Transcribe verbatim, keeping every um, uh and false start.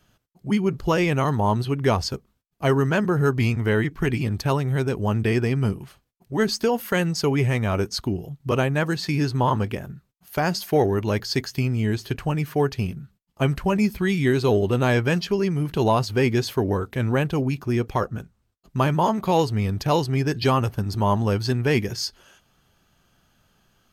We would play and our moms would gossip. I remember her being very pretty and telling her that one day they move. We're still friends, so we hang out at school, but I never see his mom again. Fast forward like sixteen years to twenty fourteen. I'm twenty-three years old and I eventually moved to Las Vegas for work and rent a weekly apartment. My mom calls me and tells me that Jonathan's mom lives in Vegas.